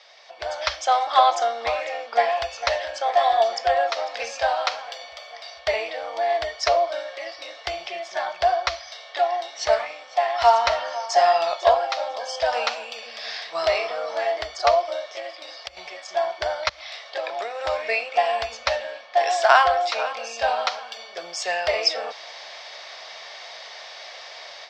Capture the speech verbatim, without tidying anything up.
Some hearts are made of grace, some hearts built from the start. Later when it's over, if you think it's not love, don't worry, hearts are only one. Later when it's over, if you think it's not love, don't the brutal beatings, the silent cheating themselves.